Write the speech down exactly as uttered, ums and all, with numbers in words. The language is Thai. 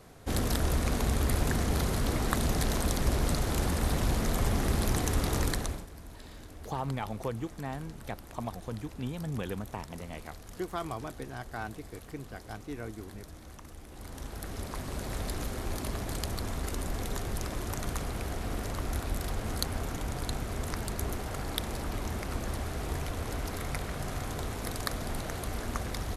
ความเหงาของคนยุคนั้นกับความเหงาของคนยุคนี้มันเหมือนหรือมันต่างกันยังไงครับคือความเหงามันเป็นอาการที่เกิดขึ้นจากการที่เราอยู่ใน